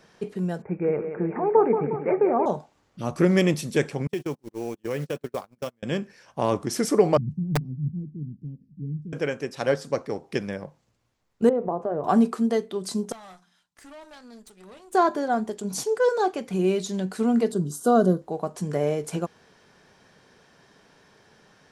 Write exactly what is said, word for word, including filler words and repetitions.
입으면 되게 그 형벌이 되게 세대요. 아, 그러면은 진짜 경제적으로 여행자들도 안 가면은 아, 그 스스로만 여행자들한테 잘할 수밖에 없겠네요. 네, 맞아요. 아니, 근데 또 진짜 그러면은 좀 여행자들한테 좀 친근하게 대해주는 그런 게 좀 있어야 될 것 같은데, 제가